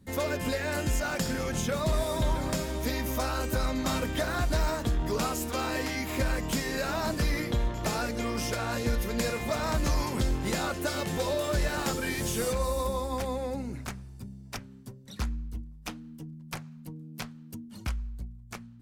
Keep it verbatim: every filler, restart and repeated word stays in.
Твой плен заключен, ты фата Моргана. Глаз твоих океаны погружают в нирвану. Я тобой обречен.